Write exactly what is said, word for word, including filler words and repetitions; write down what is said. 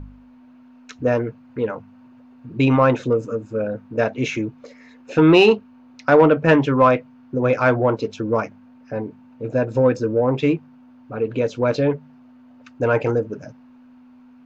then, you know, be mindful of, of uh, that issue. For me, I want a pen to write the way I want it to write, and if that voids the warranty, but it gets wetter, then I can live with that.